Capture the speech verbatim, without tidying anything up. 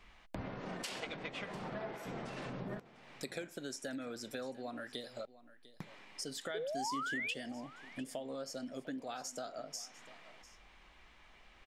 Take a picture. The code for this demo is available on our GitHub. Subscribe to this YouTube channel and follow us on open glass dot U S.